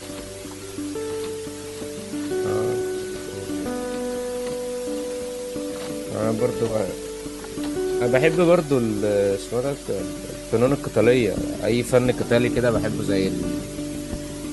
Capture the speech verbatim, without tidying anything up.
انا برضو انا بحب برضو ال- اسمه ده الفنون القتاليه، اي فن قتالي كده بحبه زي ال-